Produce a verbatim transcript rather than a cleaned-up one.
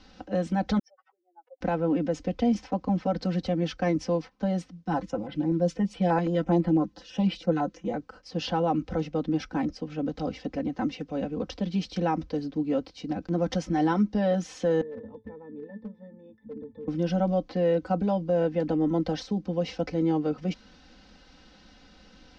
znacząco wpłynie na poprawę i bezpieczeństwo komfortu życia mieszkańców. To jest bardzo ważna inwestycja i ja pamiętam od sześciu lat, jak słyszałam prośbę od mieszkańców, żeby to oświetlenie tam się pojawiło. czterdzieści lamp to jest długi odcinek. Nowoczesne lampy z oprawami L E D-owymi, będą to również roboty kablowe, wiadomo, montaż słupów oświetleniowych,